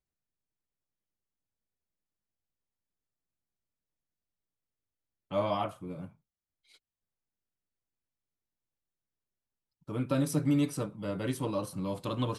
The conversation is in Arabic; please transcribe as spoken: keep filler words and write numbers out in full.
اه عارفه ده. طب انت نفسك مين يكسب، باريس ولا ارسنال لو افترضنا